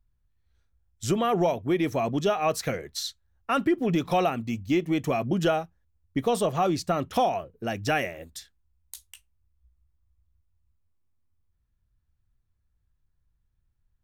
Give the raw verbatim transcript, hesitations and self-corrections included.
Zuma Rock wey dey for Abuja outskirts, and people dey call am the gateway to Abuja because of how e stand tall like giant.